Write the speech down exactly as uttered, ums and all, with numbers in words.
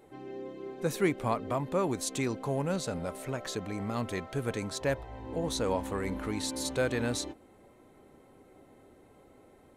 The three-part bumper with steel corners and the flexibly mounted pivoting step also offer increased sturdiness